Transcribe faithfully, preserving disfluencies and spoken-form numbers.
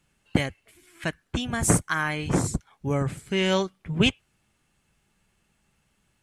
that Fatima's eyes were filled with